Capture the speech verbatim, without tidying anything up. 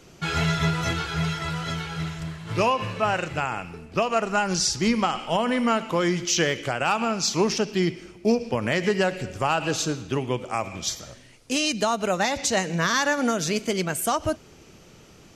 Dobar dan, dobar dan svima onima koji će Karavan slušati u ponedeljak dvadeset drugog avgusta. I dobro veče, naravno, žiteljima Sopota.